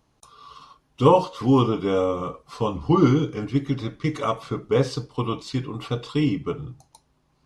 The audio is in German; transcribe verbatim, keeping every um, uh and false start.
Dort wurde der von Hull entwickelte Pickup für Bässe produziert und vertrieben.